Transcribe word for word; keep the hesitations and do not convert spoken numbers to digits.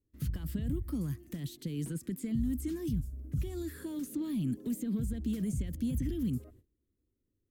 В кафе «Руккола» та ще й за спеціальною ціною. Келих Хаус Вайн усього за п'ятдесят п'ять гривень.